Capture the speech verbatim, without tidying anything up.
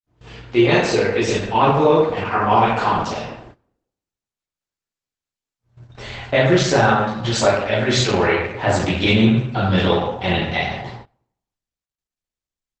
The answer is in envelope and harmonic content. Every sound, just like every story, has a beginning, a middle, and an end.